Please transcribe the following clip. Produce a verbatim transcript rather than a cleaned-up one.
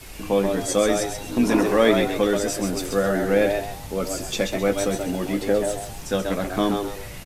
Quality for size. Comes in a variety of colours. This one is Ferrari red. But check the website for more details. Zelkar dot com.